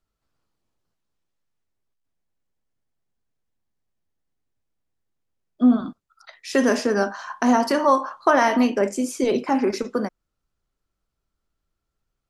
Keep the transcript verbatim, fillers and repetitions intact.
嗯，是的，是的。哎呀，最后后来那个机器一开始是不能。